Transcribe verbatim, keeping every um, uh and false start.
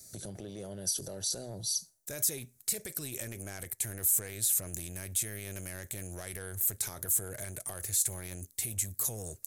be completely honest with ourselves. That's a typically enigmatic turn of phrase from the Nigerian-American writer, photographer, and art historian Teju Cole.